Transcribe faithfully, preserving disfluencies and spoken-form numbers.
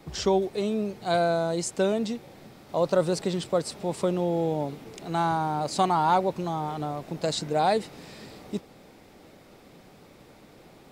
Show em uh, stand. A outra vez que a gente participou foi no, na, só na água, na, na, com test drive.